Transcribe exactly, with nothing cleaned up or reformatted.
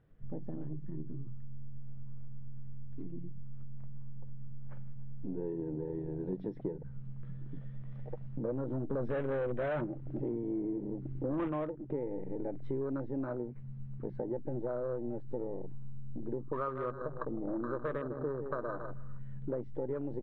pues avanzando. De, de derecha a izquierda. Bueno, es un placer, de verdad, y un honor que el Archivo Nacional pues haya pensado en nuestro Grupo Gaviota como un referente para la historia musical.